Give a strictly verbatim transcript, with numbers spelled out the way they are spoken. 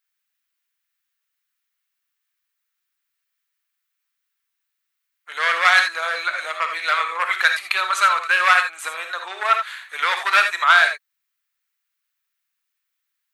اللي هو الواحد ل- ل- لما بي... لما بيروح الكانتين كده مثلا وتلاقي واحد من زمايلنا جوه، اللي هو خد هات لي معاك.